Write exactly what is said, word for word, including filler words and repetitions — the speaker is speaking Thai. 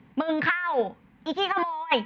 มึงเข้าอีขี้ขโมย